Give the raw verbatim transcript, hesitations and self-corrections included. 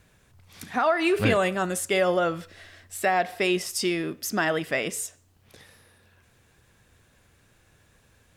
How are you feeling right. on the scale of sad face to smiley face?